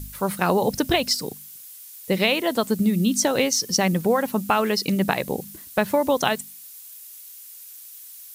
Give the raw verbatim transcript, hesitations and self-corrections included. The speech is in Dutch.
voor vrouwen op de preekstoel. De reden dat het nu niet zo is, zijn de woorden van Paulus in de Bijbel. Bijvoorbeeld uit